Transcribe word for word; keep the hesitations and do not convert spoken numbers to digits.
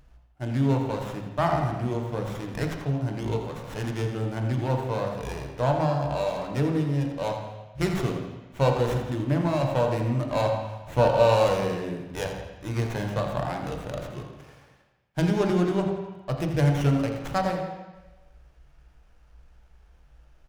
Han lyver for sit barn, han lyver for sin ekskone, han lyver for sig selv i virkeligheden, han lyver for øh, dommer og nævninge og hele tiden for at gøre sit liv nemmere, for at vinde og for at øh, ja, ikke tage ansvar for egen adfærd og så videre. Han lyver, lyver, lyver, og det bliver hans søn rigtig træt af.